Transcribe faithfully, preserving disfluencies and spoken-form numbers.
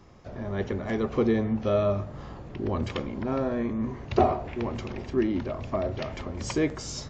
and I can either put in the one twenty-nine dot one twenty-three dot five dot twenty-six